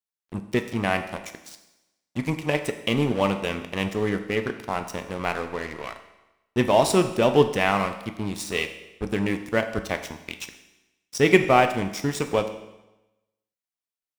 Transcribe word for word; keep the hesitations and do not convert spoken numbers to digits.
in fifty-nine countries. You can connect to any one of them and enjoy your favorite content no matter where you are. They've also doubled down on keeping you safe with their new threat protection feature. Say goodbye to intrusive web